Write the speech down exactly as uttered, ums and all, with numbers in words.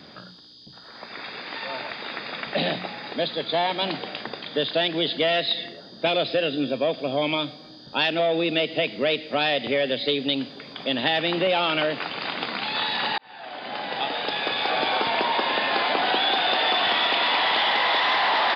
Mister Chairman, distinguished guests, fellow citizens of Oklahoma, I know we may take great pride here this evening in having the honor